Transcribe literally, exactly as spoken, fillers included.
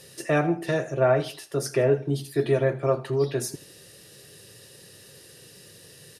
Ernte reicht das Geld nicht für die Reparatur des